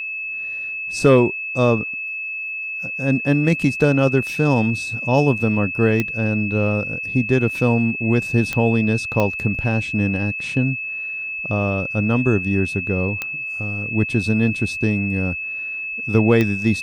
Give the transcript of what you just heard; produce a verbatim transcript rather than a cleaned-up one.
So, uh, and and Mickey's done other films. All of them are great. And uh, he did a film with His Holiness called Compassion in Action uh, a number of years ago, uh, which is an interesting, uh, the way that these